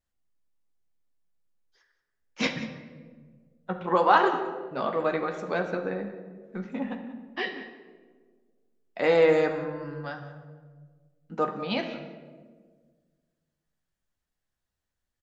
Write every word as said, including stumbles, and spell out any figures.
¿Robar? No, robar igual se puede hacer de... Em, ¿dormir?